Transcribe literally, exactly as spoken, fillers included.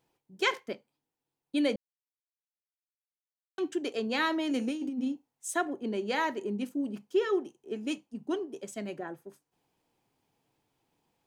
gerte ina ñamtude e ñaameele leydi ndi sabu ina yaada e ndefuuji keewɗi e leƴƴi gonɗi e Sénégal fof.